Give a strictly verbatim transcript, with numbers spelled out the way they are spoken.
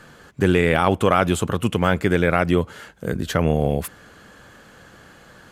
delle autoradio soprattutto, ma anche delle radio eh, diciamo